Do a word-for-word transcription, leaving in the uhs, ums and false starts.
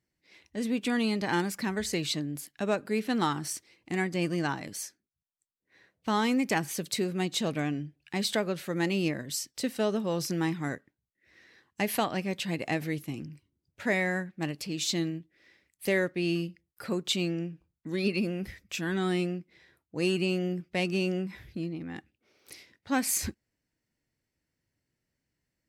as we journey into honest conversations about grief and loss in our daily lives. Following the deaths of two of my children, I struggled for many years to fill the holes in my heart. I felt like I tried everything: prayer, meditation, therapy, coaching, reading, journaling, waiting, begging, you name it. Plus,